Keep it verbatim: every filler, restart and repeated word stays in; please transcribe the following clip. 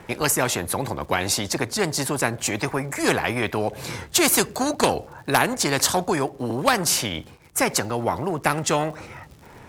二四要选总统的关系，这个政治作战绝对会越来越多。这次 Google 拦截了超过有五万起，在整个网络当中